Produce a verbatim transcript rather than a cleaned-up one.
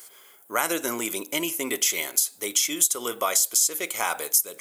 Rather than leaving anything to chance, they choose to live by specific habits that